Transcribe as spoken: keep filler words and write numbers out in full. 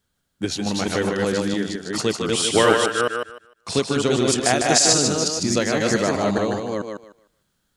This is one of my favorite plays of the year. Clippers. Clippers over at the Suns. He's like, I don't care about home, bro.